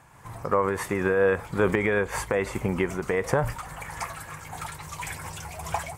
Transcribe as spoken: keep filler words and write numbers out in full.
But obviously the, the bigger space you can give, the better.